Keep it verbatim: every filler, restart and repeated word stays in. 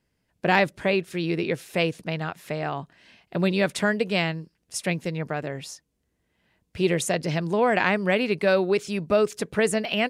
But I have prayed for you that your faith may not fail. And when you have turned again, strengthen your brothers." Peter said to him, "Lord, I am ready to go with you both to prison and